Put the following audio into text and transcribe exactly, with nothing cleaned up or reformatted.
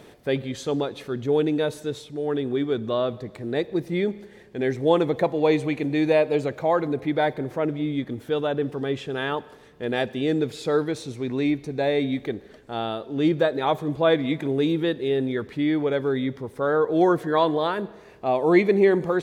Thank you so much for joining us this morning. We would love to connect with you. And there's one of a couple ways we can do that. There's a card in the pew back in front of you. You can fill that information out. And at the end of service, as we leave today, you can uh, leave that in the offering plate, or you can leave it in your pew, whatever you prefer. Or if you're online, uh, or even here in person,